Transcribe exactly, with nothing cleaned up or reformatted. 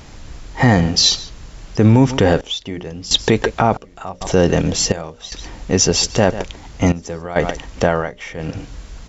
Hence, the move to have students pick up after themselves is a step in the right direction.